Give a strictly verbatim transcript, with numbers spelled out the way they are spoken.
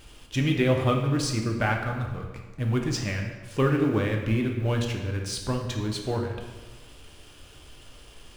Jimmie Dale hung the receiver back on the hook, and with his hand, flirted away a bead of moisture that had sprung to his forehead.